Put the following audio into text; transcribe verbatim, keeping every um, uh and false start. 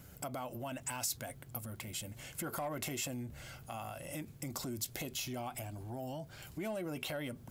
about one aspect of rotation. If your call rotation uh, in, includes pitch, yaw, and roll, we only really care,